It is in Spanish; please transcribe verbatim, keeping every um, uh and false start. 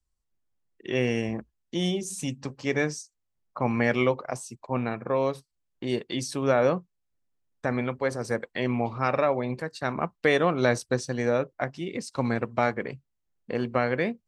Eh, y si tú quieres comerlo así con arroz y, y sudado, también lo puedes hacer en mojarra o en cachama, pero la especialidad aquí es comer bagre. El bagre